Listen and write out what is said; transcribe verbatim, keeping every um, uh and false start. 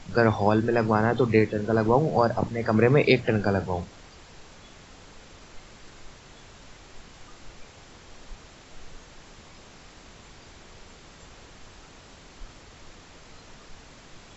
अगर हॉल में लगवाना है तो डेढ़ टन का लगवाऊं और अपने कमरे में एक टन का लगवाऊं।